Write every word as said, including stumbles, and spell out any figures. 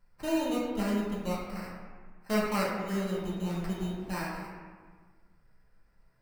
Paul looked down at the doctor. Her heart really began to beat fast.